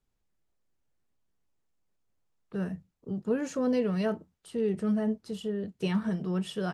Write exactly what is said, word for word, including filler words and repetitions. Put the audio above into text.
对，我不是说那种要去中餐就是点很多吃的，